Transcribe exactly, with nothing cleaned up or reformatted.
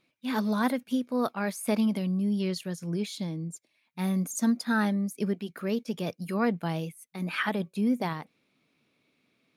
Yeah, a lot of people are setting their New Year's resolutions, and sometimes it would be great to get your advice on how to do that.